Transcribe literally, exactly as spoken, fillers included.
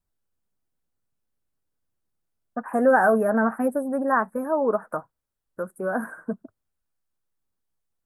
طب حلوة قوي، انا محمية راس دجلة عارفاها ورحتها. شفتي بقى؟